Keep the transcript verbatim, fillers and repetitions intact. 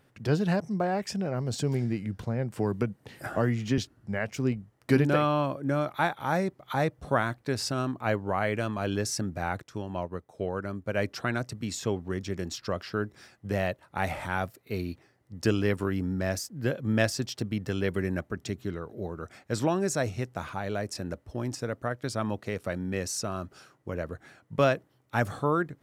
Does it happen by accident? I'm assuming that you planned for it, but are you just naturally good at that? No, no. I, I, I practice them. I write them. I listen back to them. I'll record them. But I try not to be so rigid and structured that I have a delivery mess, the message to be delivered in a particular order. As long as I hit the highlights and the points that I practice, I'm okay if I miss some, um, whatever. But I've heard